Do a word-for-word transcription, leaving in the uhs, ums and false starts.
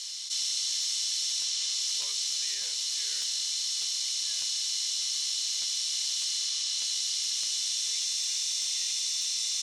Close to the end here.